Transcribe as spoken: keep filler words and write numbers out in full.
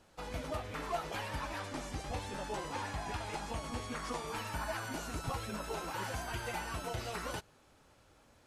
Control. I got pieces busting my bowl. Just like that, I won't know.